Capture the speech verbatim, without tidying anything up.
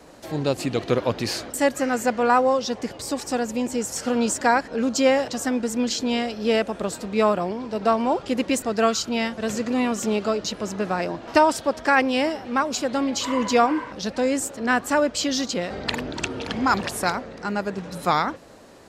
Fundacji doktor Otis. Serce nas zabolało, że tych psów coraz więcej jest w schroniskach. Ludzie czasami bezmyślnie je po prostu biorą do domu. Kiedy pies podrośnie, rezygnują z niego i się pozbywają. To spotkanie ma uświadomić ludziom, że to jest na całe psie życie. Mam psa, a nawet dwa.